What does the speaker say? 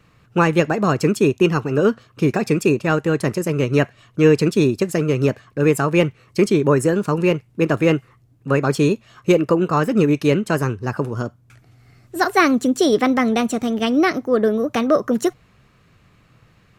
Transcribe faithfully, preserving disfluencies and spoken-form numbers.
Ngoài việc bãi bỏ chứng chỉ tin học ngoại ngữ thì các chứng chỉ theo tiêu chuẩn chức danh nghề nghiệp như chứng chỉ chức danh nghề nghiệp đối với giáo viên, chứng chỉ bồi dưỡng phóng viên, biên tập viên với báo chí hiện cũng có rất nhiều ý kiến cho rằng là không phù hợp. Rõ ràng chứng chỉ văn bằng đang trở thành gánh nặng của đội ngũ cán bộ công chức.